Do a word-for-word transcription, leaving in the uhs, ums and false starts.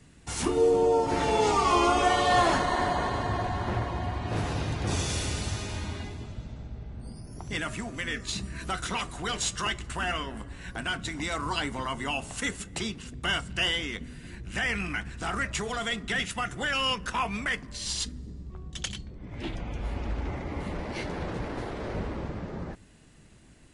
In a few minutes, the clock will strike twelve, announcing the arrival of your fifteenth birthday. Then, the ritual of engagement will commence.